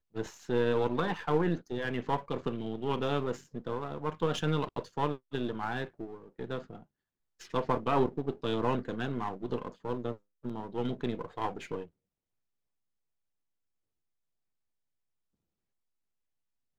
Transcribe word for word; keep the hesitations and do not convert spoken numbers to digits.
بس آه، والله حاولت يعني افكر في الموضوع ده، بس انت برضه عشان الاطفال اللي معاك وكده، فالسفر بقى وركوب الطيران كمان مع وجود الاطفال ده الموضوع ممكن يبقى صعب شوية.